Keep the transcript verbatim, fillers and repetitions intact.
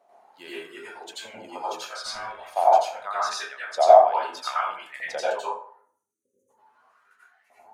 爺爺好鍾意去長沙灣花場街食日炸位炒麵皮仔粥。